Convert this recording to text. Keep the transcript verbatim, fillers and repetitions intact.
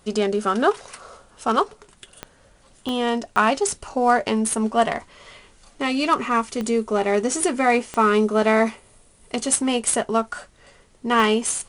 dandy funnel, funnel, and I just pour in some glitter. Now you don't have to do glitter. This is a very fine glitter. It just makes it look nice.